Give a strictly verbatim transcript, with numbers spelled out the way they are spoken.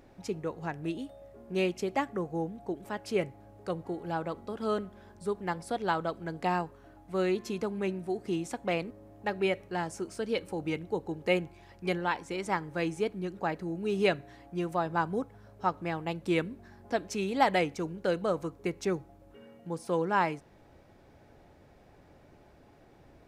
trình độ hoàn mỹ. Nghề chế tác đồ gốm cũng phát triển, công cụ lao động tốt hơn, giúp năng suất lao động nâng cao. Với trí thông minh, vũ khí sắc bén, đặc biệt là sự xuất hiện phổ biến của cung tên, nhân loại dễ dàng vây giết những quái thú nguy hiểm như voi ma mút hoặc mèo nanh kiếm, thậm chí là đẩy chúng tới bờ vực tuyệt chủng. Một số loài